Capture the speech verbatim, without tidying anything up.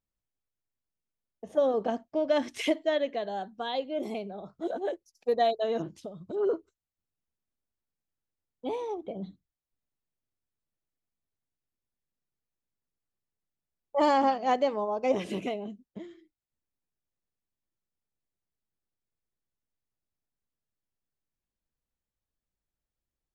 そう、学校がふたつあるから倍ぐらいの宿題の用途。ねえ、みたいな。あーあ、でもわかります、わかります。